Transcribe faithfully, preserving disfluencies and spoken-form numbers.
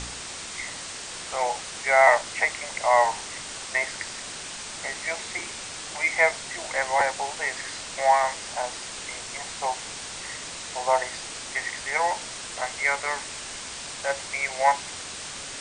So we are checking our disks. As you see, we have two available disks. One has been installed Solaris Disk Zero, and the other that we want